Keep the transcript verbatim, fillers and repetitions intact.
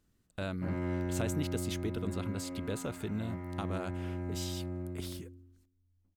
Ähm, das heißt nicht, dass die späteren Sachen, dass ich die besser finde, aber ich, ich